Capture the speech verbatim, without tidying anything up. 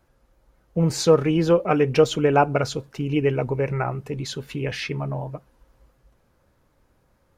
Un sorriso aleggiò sulle labbra sottili della governante di Sofia Scimanova.